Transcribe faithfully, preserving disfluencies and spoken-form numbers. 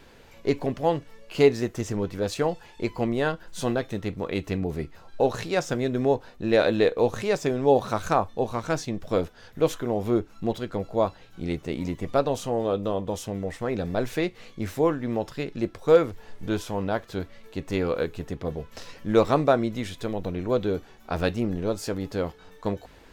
et comprendre quelles étaient ses motivations et combien son acte était, était mauvais. Ochia, ça vient du mot, Ochia, ça vient du mot Ochacha. Ochacha, c'est une preuve. Lorsque l'on veut montrer comme quoi il n'était il était pas dans son, dans, dans son bon chemin, il a mal fait, il faut lui montrer les preuves de son acte qui était, euh, qui était pas bon. Le Rambam, il dit justement dans les lois de Avadim, les lois de serviteurs, comme